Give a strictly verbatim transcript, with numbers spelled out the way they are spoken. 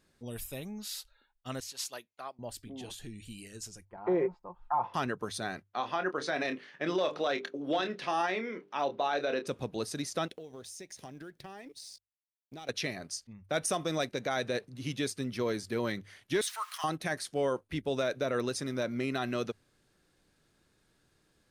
things, and it's just like that must be just who he is as a guy it, and stuff. A hundred percent, a hundred percent. And and look, like one time I'll buy that it's a publicity stunt. Over six hundred times, not a chance. Mm. That's something like the guy that he just enjoys doing. Just for context, for people that that are listening that may not know the